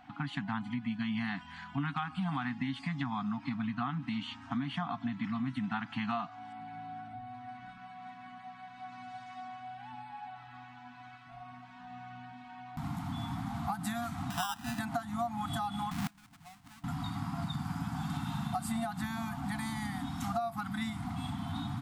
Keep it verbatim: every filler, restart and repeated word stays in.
श्रद्धांजलि दी गई है। उन्होंने कहा कि हमारे देश के जवानों के बलिदान देश हमेशा अपने दिलों में जिंदा रखेगा। आज भारतीय जनता युवा मोर्चा नोट असी अज जिहड़े चौदह फरवरी